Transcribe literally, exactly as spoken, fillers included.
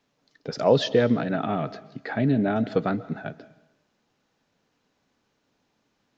Das Aussterben einer Art, die keine nahen Verwandten hat.